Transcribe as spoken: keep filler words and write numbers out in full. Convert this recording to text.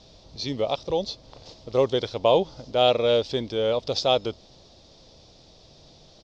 Dat zien we achter ons, het rood-witte gebouw. Daar, uh, vindt, uh, of daar staat de